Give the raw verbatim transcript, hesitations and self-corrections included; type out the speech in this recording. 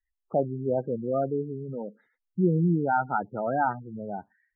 会计学很多都是那种定义啊、法条呀什么的，